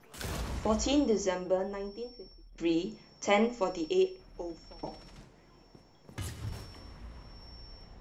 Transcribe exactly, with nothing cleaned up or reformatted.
fourteenth December nineteen fifty-three, ten forty-eight oh four.